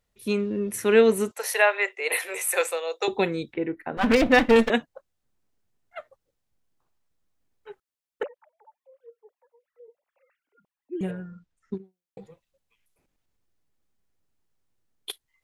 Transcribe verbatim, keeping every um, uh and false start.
近、それをずっと調べているんですよ。その、どこに行けるかな、みたいな。いや、そう